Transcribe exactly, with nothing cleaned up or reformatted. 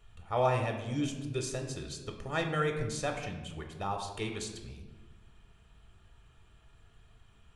how I have used the senses, the primary conceptions which thou gavest me.